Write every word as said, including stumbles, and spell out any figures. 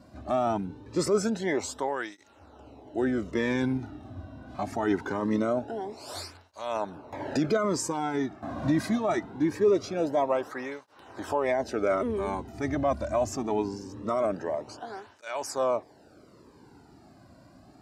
Um, just listen to your story, where you've been, how far you've come, you know? Uh-huh. Um, deep down inside, do you feel like, do you feel that Chino's not right for you? Before you answer that, mm-hmm. uh, think about the Elsa that was not on drugs. Uh-huh. The Elsa